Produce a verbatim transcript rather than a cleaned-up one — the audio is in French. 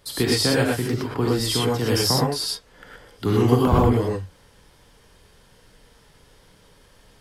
Spécial a fait des propositions intéressantes dont nous reparlerons.